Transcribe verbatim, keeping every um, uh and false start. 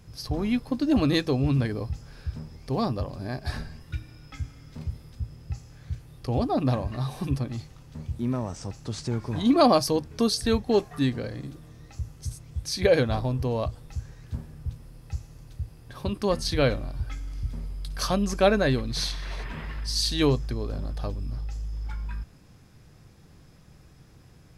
そういうことでもねえと思うんだけど、どうなんだろうね。どうなんだろうな、本当に。今はそっとしておこう。今はそっとしておこうっていうか、違うよな、本当は。本当は違うよな。感づかれないように し, しようってことだよな、多分な。